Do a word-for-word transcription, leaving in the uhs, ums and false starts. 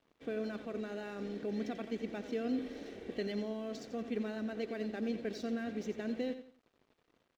Fue una jornada con mucha participación. Tenemos confirmadas más de cuarenta mil personas visitantes.